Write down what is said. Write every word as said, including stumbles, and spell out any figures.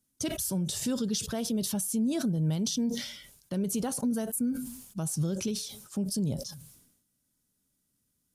Tipps und führe Gespräche mit faszinierenden Menschen, damit sie das umsetzen, was wirklich funktioniert.